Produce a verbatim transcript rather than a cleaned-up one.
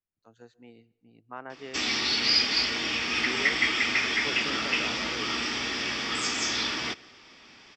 Entonces mi, mi manager pide ochenta dólares.